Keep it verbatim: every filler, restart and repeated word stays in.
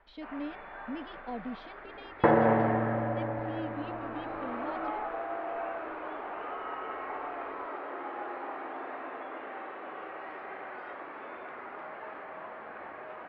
शिक्षक ने मिगी ऑडिशन बी नेईं देन दित्ता ते फ्ही बी मिगी फिल्मा च